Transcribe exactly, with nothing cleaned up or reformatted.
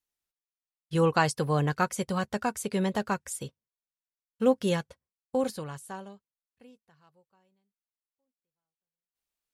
Julkaistu vuonna kaksituhattakaksikymmentäkaksi. Lukijat Ursula Salo, Riitta Havukainen.